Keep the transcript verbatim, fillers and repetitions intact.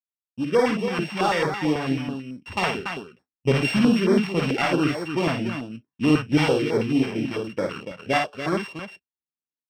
You go into the shower feeling tired, but as soon as you enter the outer spring, your day immediately goes better. That first